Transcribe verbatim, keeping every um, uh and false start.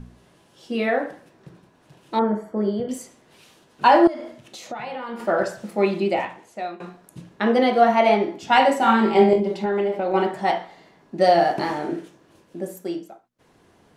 here on the sleeves. I would try it on first before you do that. So I'm gonna go ahead and try this on and then determine if I want to cut the um, the sleeves off.